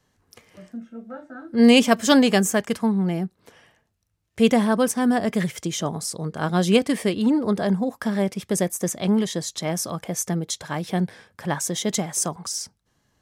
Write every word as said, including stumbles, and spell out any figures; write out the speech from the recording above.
Hast du einen Schluck Wasser? Nee, ich habe schon die ganze Zeit getrunken, nee. Peter Herbolzheimer ergriff die Chance und arrangierte für ihn und ein hochkarätig besetztes englisches Jazzorchester mit Streichern klassische Jazzsongs.